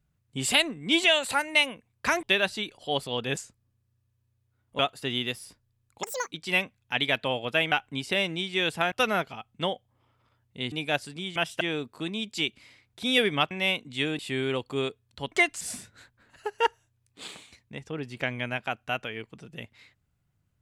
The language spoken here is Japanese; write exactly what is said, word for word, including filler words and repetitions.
にせんにじゅうさんねん間出だし放送です。はステディです。今年もいちねんありがとうございます。にせんにじゅうさん年の中のにがつにじゅうくにち金曜日まねじゅう収録とけつね、撮る時間がなかったということで